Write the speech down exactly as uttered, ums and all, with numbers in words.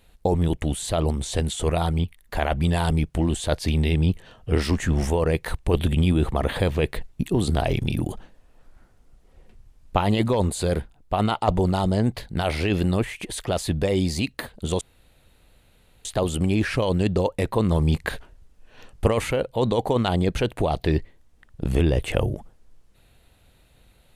Omiótł salon sensorami, karabinami pulsacyjnymi, rzucił worek podgniłych marchewek i oznajmił: Panie Goncer, pana abonament na żywność z klasy Basic został zmniejszony do Economic. Proszę o dokonanie przedpłaty. Wyleciał.